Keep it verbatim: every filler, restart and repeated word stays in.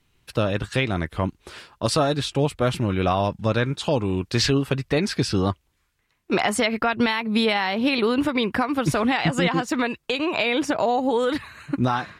efter at reglerne kom. Og så er det store spørgsmål, jo, Laura. Hvordan tror du, det ser ud fra de danske sider? Men altså, jeg kan godt mærke, at vi er helt uden for min comfort zone her. Altså, jeg har simpelthen ingen anelse overhovedet. Nej,